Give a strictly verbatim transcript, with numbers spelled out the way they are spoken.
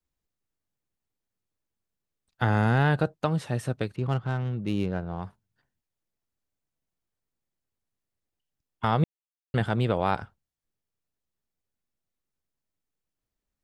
อ่าก็ต้องใช้สเปคที่ค่อนข้างดีกันเนาะอ๋อมีไหมครับมีแบบว่า